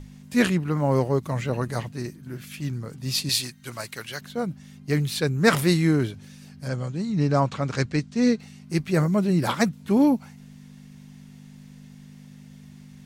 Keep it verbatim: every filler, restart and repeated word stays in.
terriblement heureux quand j'ai regardé le film This Is It de Michael Jackson. Il y a une scène merveilleuse. À un moment donné, il est là en train de répéter, et puis à un moment donné, il arrête tout.